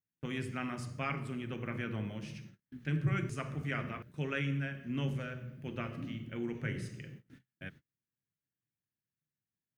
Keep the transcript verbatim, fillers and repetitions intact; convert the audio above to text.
To jest dla nas bardzo niedobra wiadomość. Ten projekt zapowiada kolejne nowe podatki europejskie.